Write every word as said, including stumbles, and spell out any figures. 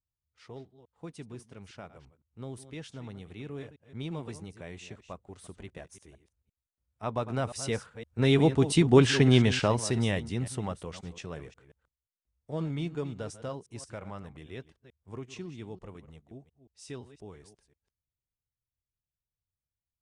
Шел, хоть и быстрым шагом, но успешно маневрируя мимо возникающих по курсу препятствий. Обогнав всех, на его пути больше не мешался ни один суматошный человек. Он мигом достал из кармана билет, вручил его проводнику, сел в поезд.